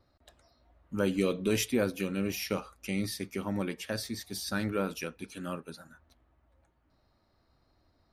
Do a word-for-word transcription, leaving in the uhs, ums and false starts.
و یادداشتی از جانب شاه که این سکه‌ها مال کسی است که سنگ را از جاده کنار بزند.